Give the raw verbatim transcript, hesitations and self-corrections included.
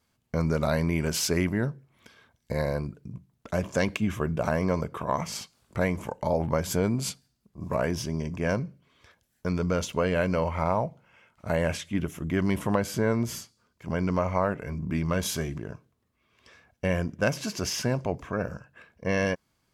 and that I need a Savior. And I thank you for dying on the cross, paying for all of my sins, rising again in the best way I know how. I ask you to forgive me for my sins, come into my heart, and be my Savior. And that's just a sample prayer. And